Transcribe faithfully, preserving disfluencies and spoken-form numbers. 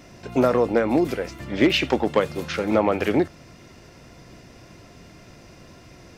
Народная мудрость. Вещи покупать лучше на мандревных.